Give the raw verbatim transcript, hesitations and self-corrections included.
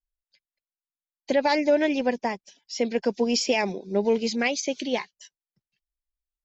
Treball dóna llibertat, sempre que puguis ser amo; no vulguis mai ser criat.